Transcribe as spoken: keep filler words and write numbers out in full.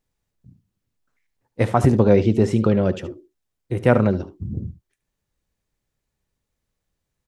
Es fácil porque dijiste cinco y no ocho. Cristiano Ronaldo.